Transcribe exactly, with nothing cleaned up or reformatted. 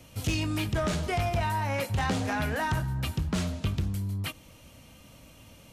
君と出会えたから